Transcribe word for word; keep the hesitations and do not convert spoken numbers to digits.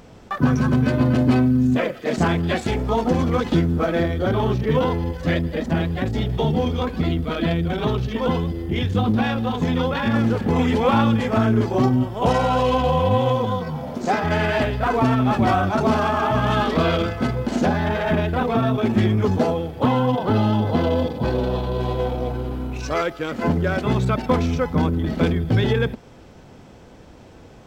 Sette, cinq, six pour bougre qui venait de Longjumeau. Sette, cinq, six pour bougre qui venait de Longjumeau. Ils entrèrent dans une auberge pour y boire du vin nouveau. Oh, c'est à boire, à boire, à boire. C'est à boire qu'il nous faut. Oh, oh, oh, oh. Chacun fouilla dans sa poche quand il fallut payer le